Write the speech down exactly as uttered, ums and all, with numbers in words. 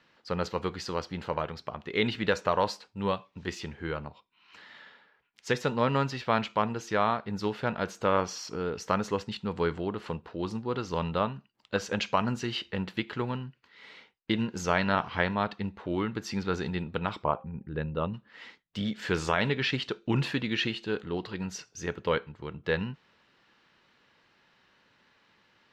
sondern es war wirklich sowas wie ein Verwaltungsbeamter. Ähnlich wie der Starost, nur ein bisschen höher noch. sechzehnhundertneunundneunzig war ein spannendes Jahr, insofern, als das äh, Stanislaus nicht nur Woiwode von Posen wurde, sondern es entspannen sich Entwicklungen in seiner Heimat in Polen beziehungsweise in den benachbarten Ländern, die für seine Geschichte und für die Geschichte Lothringens sehr bedeutend wurden. Denn